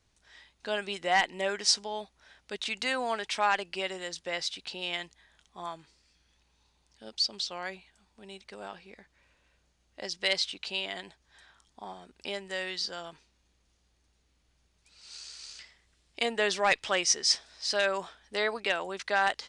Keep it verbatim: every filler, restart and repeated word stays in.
going to be that noticeable, but you do want to try to get it as best you can. Um, oops, I'm sorry. We need to go out here. As best you can um, in those uh, in those right places. So there we go. We've got